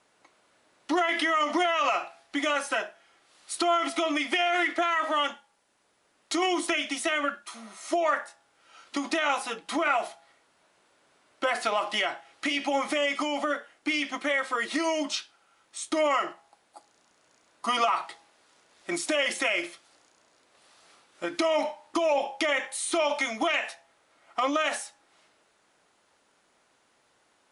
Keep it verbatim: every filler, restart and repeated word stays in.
break your umbrella because the storm's going to be very powerful on Tuesday, December fourth, two thousand twelve. Best of luck to you. People in Vancouver, be prepared for a huge storm. Good luck and stay safe. And don't go get soaking wet unless